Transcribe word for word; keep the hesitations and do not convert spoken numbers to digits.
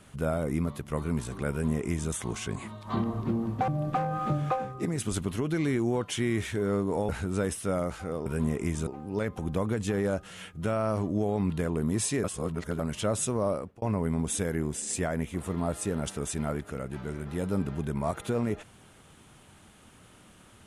da imate programi za gledanje i za slušanje. I mi smo se potrudili u oči o zaista gledanje iz lepog događaja da u ovom delu emisije od jedanaest časova ponovo imamo seriju sjajnih informacija na što vas i navikao Radio Beograd jedan, da budemo aktuelni.